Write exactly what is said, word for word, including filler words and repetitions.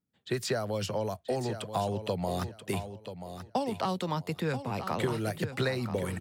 Sitten siellä voisi olla olutautomaatti. Olutautomaatti työpaikalla. Kyllä, ja Playboyn